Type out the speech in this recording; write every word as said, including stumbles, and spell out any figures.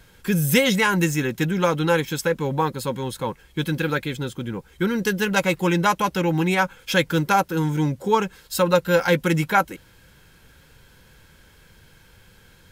Cât zeci de ani de zile te duci la adunare și stai pe o bancă sau pe un scaun. Eu te întreb dacă ești născut din nou. Eu nu te întreb dacă ai colindat toată România și ai cântat în vreun cor sau dacă ai predicat.